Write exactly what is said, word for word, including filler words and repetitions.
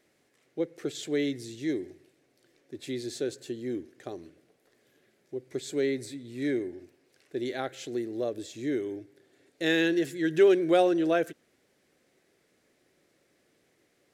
What persuades you that Jesus says to you, come? What persuades you that he actually loves you? And if you're doing well in your life,